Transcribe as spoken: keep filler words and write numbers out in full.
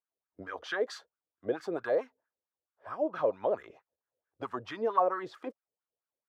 Milkshakes? Minutes in the day? How about money? The Virginia Lottery's fifty